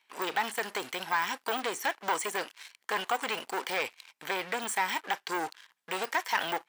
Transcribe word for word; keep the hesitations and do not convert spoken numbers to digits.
Ủy ban nhân dân tỉnh Thanh Hóa cũng đề xuất Bộ Xây dựng cần có quy định cụ thể về đơn giá đặc thù đối với các hạng mục